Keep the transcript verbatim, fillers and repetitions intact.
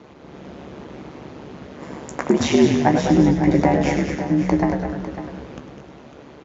Включи архивную передачу эн тэ вэ.